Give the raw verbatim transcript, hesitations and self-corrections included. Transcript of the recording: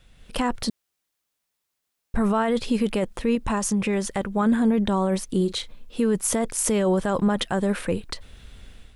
Captain provided he could get three passengers at one hundred dollars each, he would set sail without much other freight.